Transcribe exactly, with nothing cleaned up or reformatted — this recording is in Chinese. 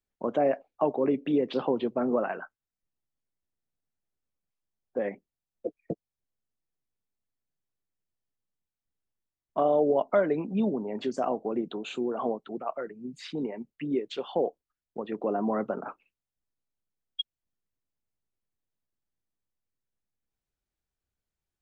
我在奥国立毕业之后就搬过来了。对，呃，我二零一五年就在奥国立读书，然后我读到二零一七年毕业之后，我就过来墨尔本了。